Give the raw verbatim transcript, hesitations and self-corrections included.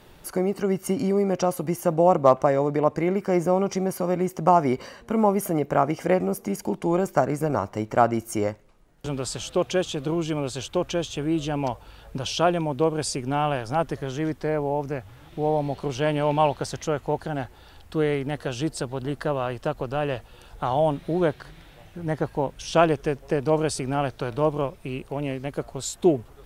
Mitrovici i u ime časopisa Borba, pa je ovo bila prilika i za ono čime se ovaj list bavi, promovisanje pravih vrednosti iz kulture, starih zanata i tradicije. Da se što češće družimo, da se što češće viđamo, da šaljemo dobre signale. Znate, kad živite evo ovde u ovom okruženju, evo malo kad se čovjek okrene, tu je i neka žica bodljikava i tako dalje, a on uvek nekako šalje te dobre signale, to je dobro i on je nekako stub